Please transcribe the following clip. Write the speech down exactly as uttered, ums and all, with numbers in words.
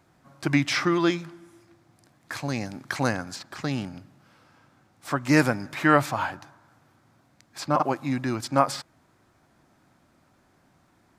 to be truly clean, cleansed, clean, forgiven, purified. It's not what you do. It's not